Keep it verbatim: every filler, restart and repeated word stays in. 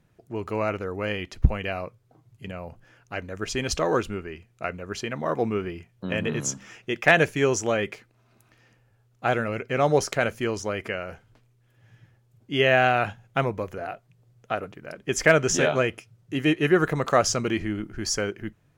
will go out of their way to point out, you know, I've never seen a Star Wars movie. I've never seen a Marvel movie. Mm-hmm. And it's, it kind of feels like, I don't know. It, it almost kind of feels like, a, yeah, I'm above that. I don't do that. It's kind of the same. Yeah. Like if, if you ever come across somebody who, who said, who